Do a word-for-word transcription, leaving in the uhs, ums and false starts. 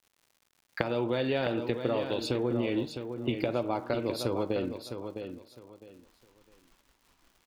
Cada ovella en té prou del seu anyell i cada vaca del seu vedell.